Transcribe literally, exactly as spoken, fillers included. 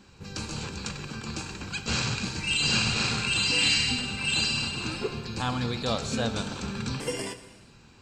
How many we got? Seven.